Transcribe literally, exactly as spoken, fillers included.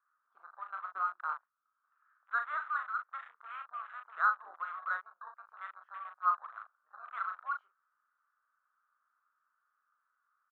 тебе больно водолаза. Задержанный двадцатишестилетний житель Азова, ему грозит до пяти лет лишения свободы.